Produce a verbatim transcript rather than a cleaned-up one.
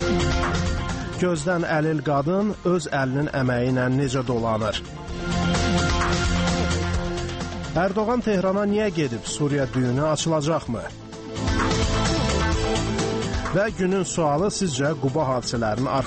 Gözdən əlil qadın öz əlinin əməyi ilə necə dolanır? Erdoğan Tehrana niyə gedib? Suriya düyünü açılacaqmı? Və günün sualı sizcə Quba hadisələrinin arxasında